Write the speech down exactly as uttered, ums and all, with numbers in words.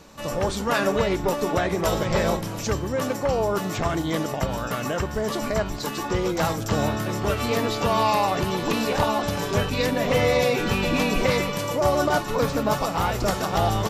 The horses ran away, broke the wagon over hill. Sugar in the gourd and Johnny in the barn. I never been so happy since the day I was born. And Turkey in the straw, hee hee haw. Turkey in the hay, hee hee hay. Roll 'em up, twist 'em up, a high tuck a haw.